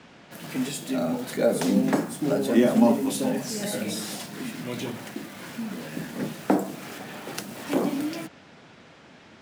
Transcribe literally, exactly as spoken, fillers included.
You can just do oh, multiple small, small, small yeah, multiple states. Yes. Roger.